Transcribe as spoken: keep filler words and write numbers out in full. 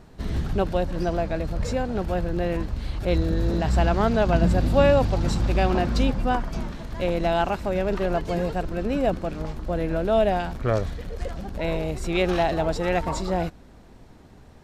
No puedes prender la calefacción, no puedes prender el, el, la salamandra para hacer fuego porque si te cae una chispa. Eh, la garrafa obviamente no la puedes dejar prendida por, por el olor a... Claro. Eh, si bien la, la mayoría de las casillas